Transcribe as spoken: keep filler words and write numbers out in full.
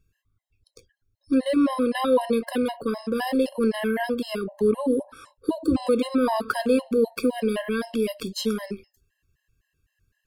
Mlima unaoonekana kwa mbali una rangi ya buluu huku mlima wa karibu ukiwa na rangi ya kijani.